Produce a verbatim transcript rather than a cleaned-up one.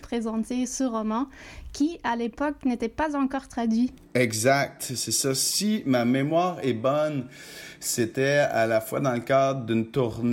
présenter ce roman qui, à l'époque, n'était pas encore traduit. Exact, c'est ça. Si ma mémoire est bonne, c'était à la fois dans le cadre d'une tournée